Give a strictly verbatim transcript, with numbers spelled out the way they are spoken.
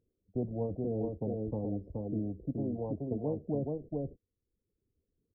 good work when it comes to people he wants to work with,